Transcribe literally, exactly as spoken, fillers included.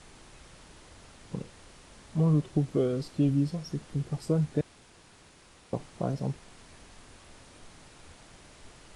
Ouais. Moi, je trouve euh, ce qui est visant, c'est qu'une personne t'aime, par exemple.